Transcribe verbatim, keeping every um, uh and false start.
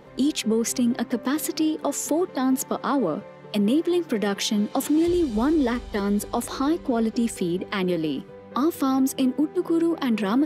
each boasting a capacity of four tons per hour, enabling production of nearly one lakh tons of high-quality feed annually. Our farms in Uttukuru and Ramakot